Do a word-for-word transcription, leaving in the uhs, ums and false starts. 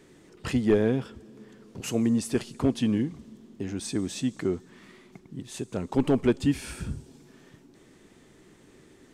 prière pour son ministère qui continue. Et je sais aussi que c'est un contemplatif